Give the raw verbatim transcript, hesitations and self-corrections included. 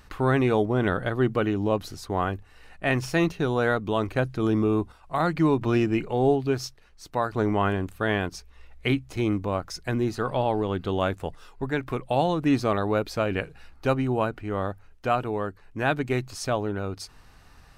perennial winner. Everybody loves this wine. And Saint-Hilaire Blanquette de Limoux, arguably the oldest sparkling wine in France, eighteen bucks. And these are all really delightful. We're going to put all of these on our website at W Y P R dot org. Navigate to seller notes.